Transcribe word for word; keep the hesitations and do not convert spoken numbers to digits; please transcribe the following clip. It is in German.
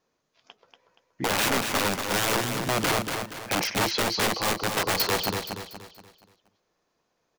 Wir haben für den vorliegenden Entschließungsantrag Unterlassungsrecht.